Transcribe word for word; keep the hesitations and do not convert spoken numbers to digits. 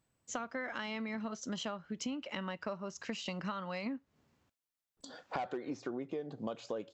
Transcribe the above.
Soccer. I am your host, Michelle Hutink, and my co-host, Christian Conway. Happy Easter weekend. Much like